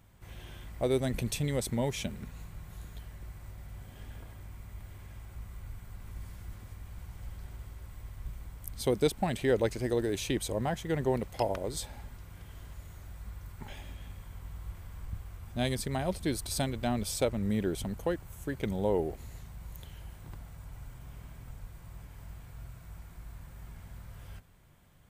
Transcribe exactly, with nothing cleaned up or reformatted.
other than continuous motion. So at this point here, I'd like to take a look at these sheep. So I'm actually going to go into pause. Now you can see my altitude is descended down to seven meters, so I'm quite freaking low.